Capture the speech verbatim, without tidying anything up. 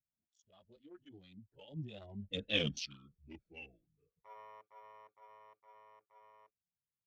Stop what you're doing, calm down, and answer the phone.